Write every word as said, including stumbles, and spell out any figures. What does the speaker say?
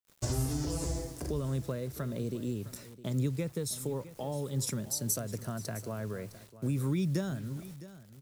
will only play from A to E. And you'll get this for all instruments inside the Kontakt library. We've redone